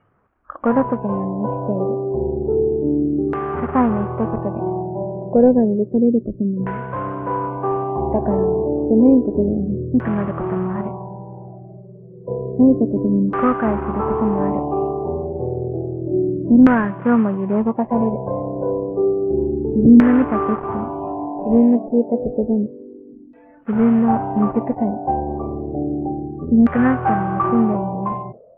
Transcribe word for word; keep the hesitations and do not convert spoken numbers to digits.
心と共に生きている。社会の一言で心が許されることもある。だから狭いことではできなくなることもある。泣いたとともに後悔することもある。心は今日も揺れ動かされる。自分の見た景色に、自分の聞いた言葉に、自分の未熟さに、いなくなったら盗んでも